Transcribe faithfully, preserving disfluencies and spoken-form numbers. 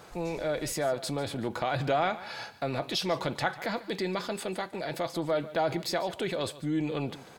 ist ja zum Beispiel lokal da. Ähm, habt ihr schon mal Kontakt gehabt mit den Machern von Wacken? Einfach so, weil da gibt es ja auch durchaus Bühnen und